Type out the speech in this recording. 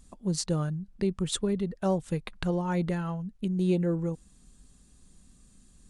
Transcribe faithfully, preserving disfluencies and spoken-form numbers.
was done, they persuaded Elphick to lie down in the inner room.